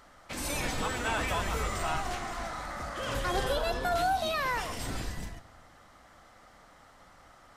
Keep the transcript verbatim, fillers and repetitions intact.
アルティメットウォーリアー。